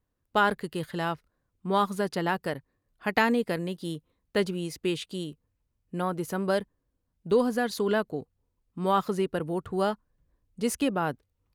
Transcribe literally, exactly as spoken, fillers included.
park کے خلاف مواخذہ چلا کر ہٹانے کرنے کی تجویز پیش کی نو دسمبر دو ہزار سولہ کو مواخذے پر ووٹ ہوا جس کے بعد